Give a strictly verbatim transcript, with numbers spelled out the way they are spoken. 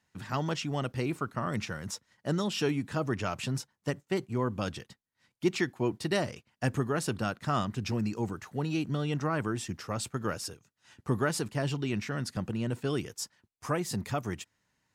how much you want to pay for car insurance, and they'll show you coverage options that fit your budget. Get your quote today at Progressive dot com to join the over twenty-eight million drivers who trust Progressive. Progressive Casualty Insurance Company and Affiliates. Price and coverage.